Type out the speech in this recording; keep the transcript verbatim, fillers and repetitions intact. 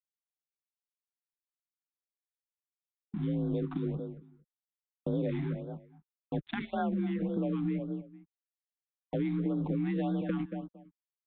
अच्छा अभी मतलब अभी अभी मतलब घूमने जाने का